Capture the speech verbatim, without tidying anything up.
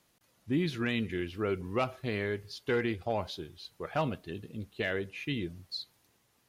These rangers rode rough-haired, sturdy horses, were helmeted, and carried shields.